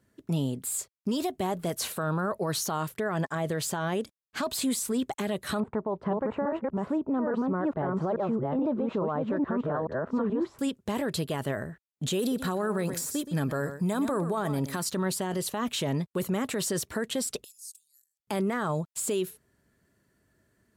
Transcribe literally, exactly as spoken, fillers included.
needs. Need a bed that's firmer or softer on either side? Helps you sleep at a comfortable temperature? Sleep Number smart beds let you individualize your comfort so you sleep better together. J D Power ranks Sleep Number number one in customer satisfaction with mattresses purchased in. And now, save